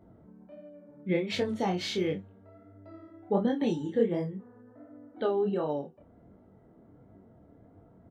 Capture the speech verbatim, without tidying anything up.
人生在世，我们每一个人都有